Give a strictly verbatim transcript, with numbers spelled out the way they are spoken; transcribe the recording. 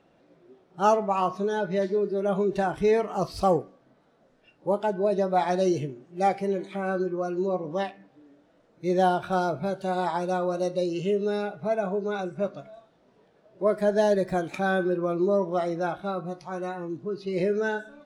أربع أصناف يجوز لهم تأخير الصوم وقد وجب عليهم، لكن الحامل والمرضع إذا خافتا على ولديهما فلهما الفطر، وكذلك الحامل والمرضع إذا خافت على أنفسهما